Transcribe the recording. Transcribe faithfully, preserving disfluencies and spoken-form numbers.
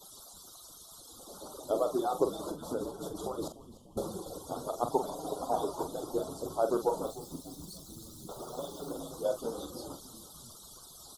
How about the Aquaman that just said in twenty twenty? Aquaman, high performance. Yeah,